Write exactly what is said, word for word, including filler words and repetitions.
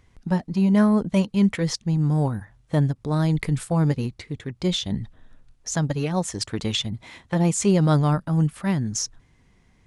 But do you know, they interest me more than the blind conformity to tradition, somebody else's tradition, that I see among our own friends.